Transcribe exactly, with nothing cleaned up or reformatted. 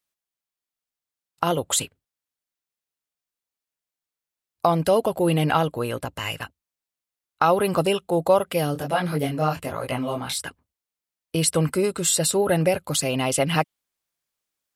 Aluksi. On toukokuinen alkuiltapäivä. Aurinko vilkkuu korkealta vanhojen vaahteroiden lomasta. Istun kyykyssä suuren verkkoseinäisen hä...